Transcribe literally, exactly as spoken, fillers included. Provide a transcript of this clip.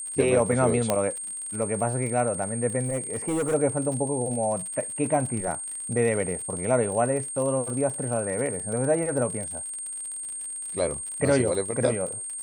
Sí, opino lo mismo. Lo que, lo que pasa es que, claro, también depende. Es que yo creo que falta un poco como t- qué cantidad de deberes. Porque, claro, igual es todos los días tres horas de deberes. Entonces ahí ya te lo piensas. Claro. Creo yo, igual es creo yo.